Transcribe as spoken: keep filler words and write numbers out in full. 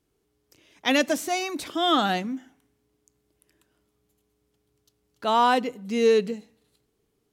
And at the same time, God did